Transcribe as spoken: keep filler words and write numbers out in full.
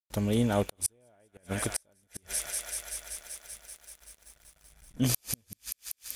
تمرين او تغذية عادي، ممكن تسألني فيها.